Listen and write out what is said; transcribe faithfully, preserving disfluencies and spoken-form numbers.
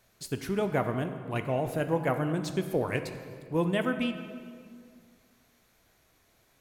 The Trudeau government, like all federal governments before it, will never be